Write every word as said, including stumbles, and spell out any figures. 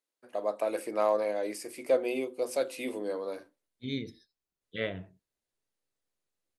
Pra batalha final, né, aí você fica meio cansativo mesmo, né. Isso, é.